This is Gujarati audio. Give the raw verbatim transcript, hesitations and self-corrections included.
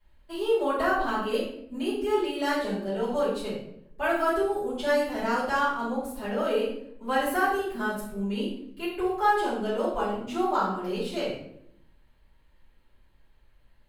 અહીં મોટા ભાગે નિત્ય લીલા જંગલો હોય છે, પણ વધુ ઊંચાઈ ધરાવતા અમુક સ્થળોએ વરસાદી ઘાસભૂમિ કે ટૂંકા જંગલો પણ જોવા મળે છે.